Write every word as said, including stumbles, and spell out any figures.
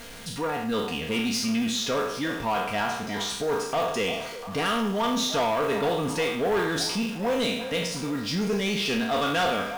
Brad Milkey of A B C News Start Here podcast with your sports update. Down one star, the Golden State Warriors keep winning thanks to the rejuvenation of another